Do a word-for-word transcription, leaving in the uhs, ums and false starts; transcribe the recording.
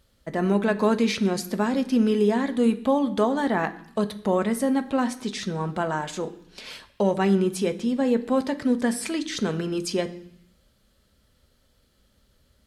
da mogla godišnje ostvariti milijardu i pol dolara od poreza na plastičnu ambalažu. Ova inicijativa je potaknuta sličnom inicijativom